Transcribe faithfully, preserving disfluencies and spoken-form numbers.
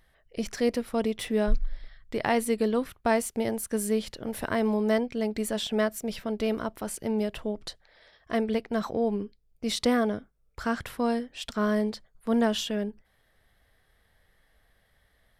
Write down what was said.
Ich trete vor die Tür. Die eisige Luft beißt mir ins Gesicht und für einen Moment lenkt dieser Schmerz mich von dem ab, was in mir tobt. Ein Blick nach oben. Die Sterne. Prachtvoll, strahlend, wunderschön.